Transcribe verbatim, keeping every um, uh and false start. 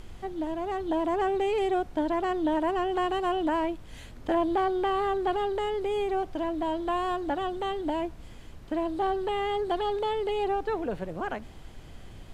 Då